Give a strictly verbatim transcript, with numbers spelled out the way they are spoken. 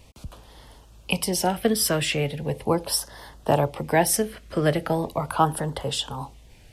It is often associated with works that are progressive, political, or confrontational.